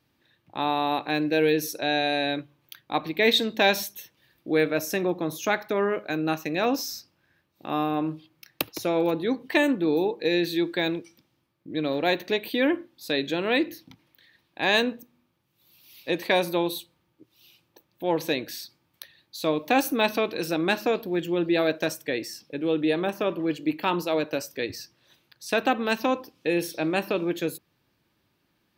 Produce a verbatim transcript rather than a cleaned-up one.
uh, and there is an application test with a single constructor and nothing else. Um, so what you can do is you can, you know, right click here, say generate, and it has those four things. So test method is a method which will be our test case. It will be a method which becomes our test case. Setup method is a method which is